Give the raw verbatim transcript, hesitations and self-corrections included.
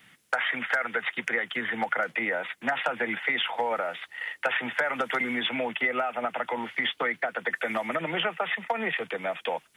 τα συμφέροντα της Κυπριακής Δημοκρατίας, μιας αδελφής χώρας, τα συμφέροντα του ελληνισμού και η Ελλάδα να παρακολουθεί στοικά τα τεκτενόμενα, νομίζω ότι θα συμφωνήσετε με αυτό.